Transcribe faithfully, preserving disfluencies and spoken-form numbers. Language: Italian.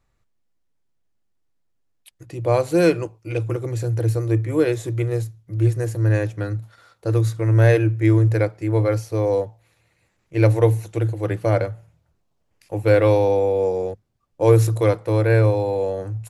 Di base, no- le- quello che mi sta interessando di più è sul business, business management, dato che secondo me è il più interattivo verso il lavoro futuro che vorrei fare, ovvero o assicuratore o